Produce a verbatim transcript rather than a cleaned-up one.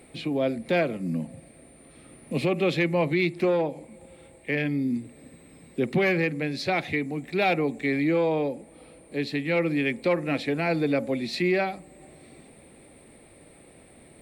Subalterno. Nosotros hemos visto, en, después del mensaje muy claro que dio el señor director nacional de la policía,